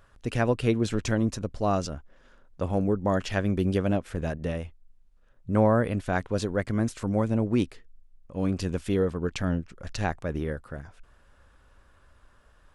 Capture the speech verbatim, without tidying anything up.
The cavalcade was returning to the plaza, the homeward march having been given up for that day. Nor, in fact, was it recommenced for more than a week, owing to the fear of a return attack by the aircraft.